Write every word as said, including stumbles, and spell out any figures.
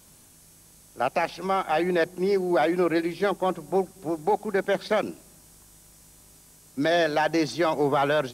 L'attachement à une ethnie ou à une religion compte pour beaucoup de personnes, mais l'adhésion aux valeurs